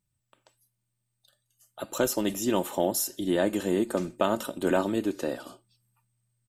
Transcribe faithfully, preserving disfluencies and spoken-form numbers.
Après son exil en France, il est agréé comme peintre de l'Armée de terre.